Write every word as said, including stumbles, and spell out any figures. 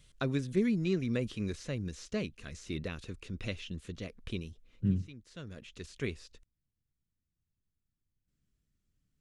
I was very nearly making the same mistake, I said, out of compassion for Jack Penny. Mm. He seemed so much distressed.